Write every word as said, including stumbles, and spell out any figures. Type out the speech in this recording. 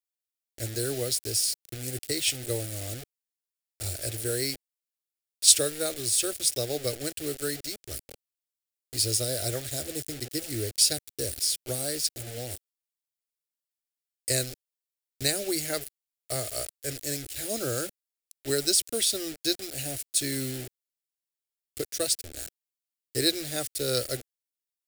And there was this communication going on uh, at a very, started out at a surface level, but went to a very deep level. He says, I, I don't have anything to give you except this, rise and walk. And now we have uh, an, an encounter where this person didn't have to put trust in that. They didn't have to uh,